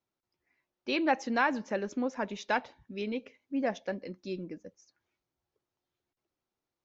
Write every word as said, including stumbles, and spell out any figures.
Dem Nationalsozialismus hat die Stadt wenig Widerstand entgegengesetzt.